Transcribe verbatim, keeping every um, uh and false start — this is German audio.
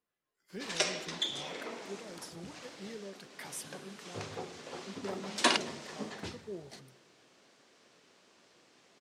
Will Erwin Clarke wurde als Sohn der Eheleute Casparin Clarke und Bernhard Clarke geboren.